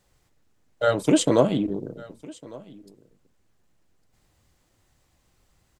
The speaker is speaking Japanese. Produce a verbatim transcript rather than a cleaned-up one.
え、それしかないよ。